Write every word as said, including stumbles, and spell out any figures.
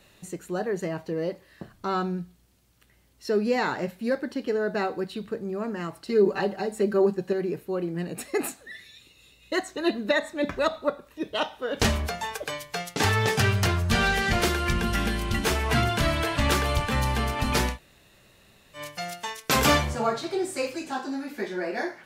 six letters after it. Um, so yeah, if you're particular about what you put in your mouth too, I'd, I'd say go with the thirty or forty minutes. It's, it's an investment well worth the effort. So our chicken is safely tucked in the refrigerator.